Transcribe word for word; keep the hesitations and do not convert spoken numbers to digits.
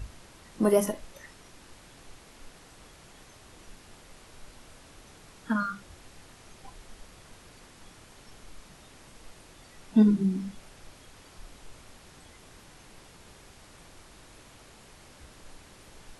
मुझे ऐसा लगता है। हाँ। हम्म।